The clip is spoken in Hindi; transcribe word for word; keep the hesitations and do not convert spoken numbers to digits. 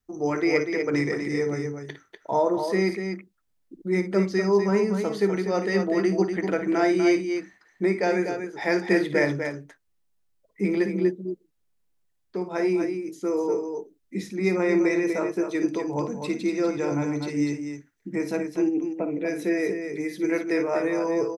बॉडी एक्टिव बनी रहती है भाई, और उससे एकदम से वो भाई सबसे बड़ी बात है बॉडी को फिट रखना। ये नहीं कह health is wealth English English तो भाई सो इसलिए भाई मेरे हिसाब से जिम तो बहुत अच्छी चीज है और जाना भी चाहिए। बेशक तुम पंद्रह से बीस मिनट दे पा रहे हो